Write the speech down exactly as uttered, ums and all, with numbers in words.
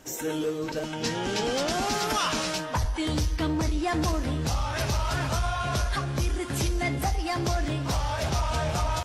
कमरिया मोरे